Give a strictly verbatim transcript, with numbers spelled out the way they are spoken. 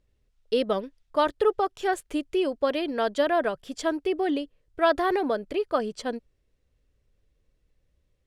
ଏବଂ କର୍ତ୍ତୃପକ୍ଷ ସ୍ଥିତି ଉପରେ ନଜର ରଖିଛନ୍ତି ବୋଲି ପ୍ରଧାନମନ୍ତ୍ରୀ କହିଛନ୍ତି ।